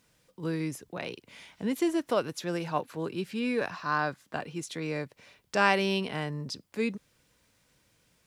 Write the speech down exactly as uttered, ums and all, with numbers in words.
lose weight. And this is a thought that's really helpful if you have that history of dieting and food